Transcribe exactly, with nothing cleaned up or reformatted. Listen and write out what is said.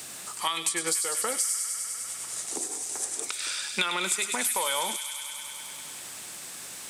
onto the surface. Now I'm going to take my foil